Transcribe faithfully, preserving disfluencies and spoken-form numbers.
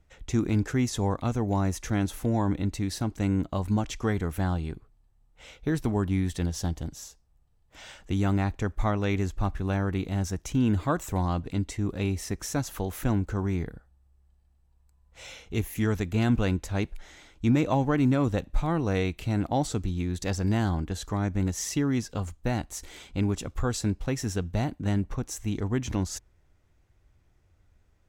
to increase or otherwise transform into something of much greater value. Here's the word used in a sentence. The young actor parlayed his popularity as a teen heartthrob into a successful film career. If you're the gambling type, you may already know that parlay can also be used as a noun describing a series of bets in which a person places a bet, then puts the original